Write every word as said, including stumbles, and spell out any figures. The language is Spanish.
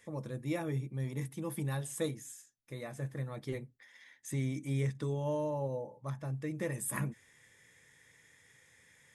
como tres días vi- me vi Destino Final seis que ya se estrenó aquí en... Sí, y estuvo bastante interesante.